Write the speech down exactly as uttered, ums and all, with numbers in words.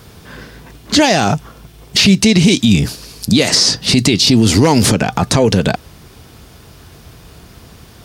Drea, she did hit you. Yes, she did. She was wrong for that. I told her that.